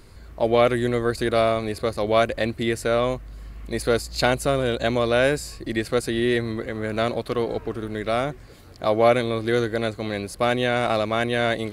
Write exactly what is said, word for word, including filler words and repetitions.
award University da ni spas award N P S L ni spas chance en M L S y después allí me dan otra oportunidad award en los ligas de ganas como en España, Alemania,